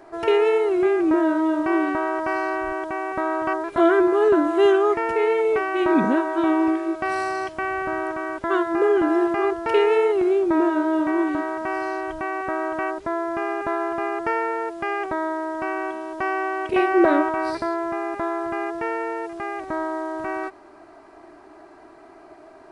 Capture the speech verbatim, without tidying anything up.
Gay mouse, I'm a little gay mouse. I'm a little gay mouse. Gay mouse.